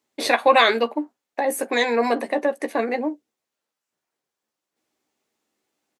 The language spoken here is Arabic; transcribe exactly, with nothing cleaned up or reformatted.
يشرحوا له عندكم؟ أنت عايز تقنعني إن هُم الدكاترة بتفهم منهم؟